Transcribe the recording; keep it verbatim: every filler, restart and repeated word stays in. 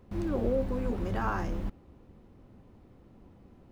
ไม่รู้กูอยู่ไม่ได้